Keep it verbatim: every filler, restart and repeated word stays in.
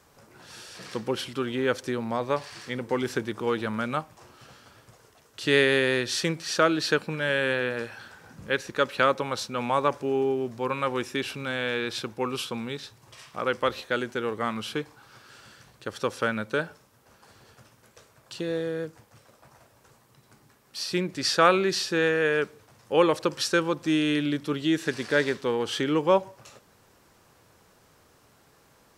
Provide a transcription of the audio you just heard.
το πώς λειτουργεί αυτή η ομάδα. Είναι πολύ θετικό για μένα. Και συν της άλλης έχουν έρθει κάποια άτομα στην ομάδα που μπορούν να βοηθήσουν σε πολλούς τομείς. Άρα υπάρχει καλύτερη οργάνωση και αυτό φαίνεται. Και συν της άλλης, ε, όλο αυτό πιστεύω ότι λειτουργεί θετικά για το σύλλογο.